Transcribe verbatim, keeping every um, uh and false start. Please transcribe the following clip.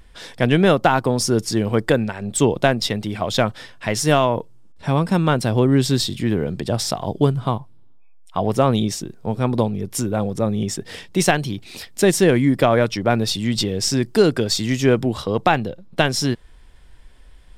感觉没有大公司的资源会更难做，但前提好像还是要台湾看漫才或日式喜剧的人比较少。问号。好，我知道你意思，我看不懂你的字，但我知道你意思。第三题，这次有预告要举办的喜剧节是各个喜剧俱乐部合办的，但是